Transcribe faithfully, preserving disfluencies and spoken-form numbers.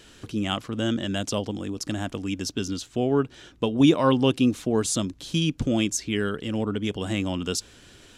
looking out for them, and that's ultimately what's going to have to lead this business forward. But we are looking for some key points here in order to be able to hang on to this.